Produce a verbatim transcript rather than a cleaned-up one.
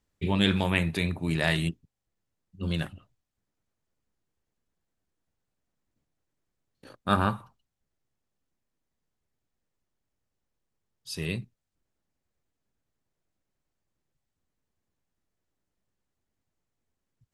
nel momento in cui l'hai nominato. Ah, sì.